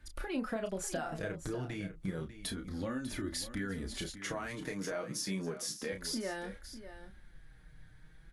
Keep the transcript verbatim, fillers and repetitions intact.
It's pretty incredible stuff. That ability, you know, to learn through experience, just trying things out and seeing what sticks. Yeah. Yeah.